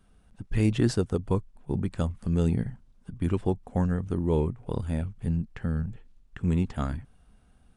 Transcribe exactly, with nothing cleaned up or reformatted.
The pages of the book will become familiar. The beautiful corner of the road will have been turned too many times.